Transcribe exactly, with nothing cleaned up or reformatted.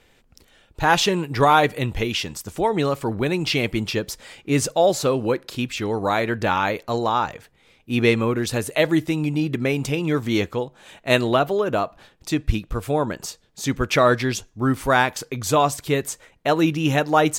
Passion, drive, and patience. The formula for winning championships is also what keeps your ride or die alive. eBay Motors has everything you need to maintain your vehicle and level it up to peak performance. Superchargers, roof racks, exhaust kits, L E D headlights,